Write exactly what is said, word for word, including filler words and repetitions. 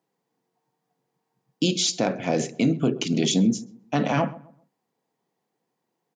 Each step has input conditions and output.